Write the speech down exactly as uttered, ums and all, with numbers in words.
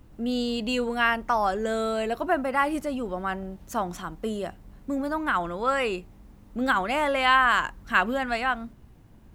มีดีลงานต่อเลยแล้วก็เป็นไปได้ที่จะอยู่ประมาณ สองถึงสาม ปีอะมึงไม่ต้องเหงานะเว้ยมึงเหงาแน่เลยอะหาเพื่อนไว้ยัง